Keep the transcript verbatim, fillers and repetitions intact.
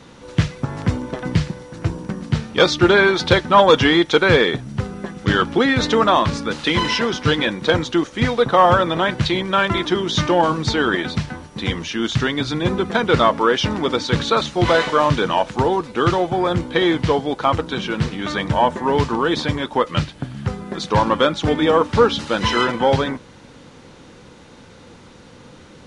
Yesterday's technology today. We are pleased to announce that Team Shoestring intends to field a car in the nineteen ninety-two Storm Series. Team Shoestring is an independent operation with a successful background in off-road, dirt oval, and paved oval competition using off-road racing equipment. The Storm events will be our first venture involving